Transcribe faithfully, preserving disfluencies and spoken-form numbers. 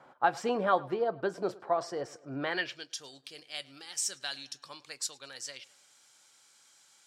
I've seen how their business process management tool can add massive value to complex organizations.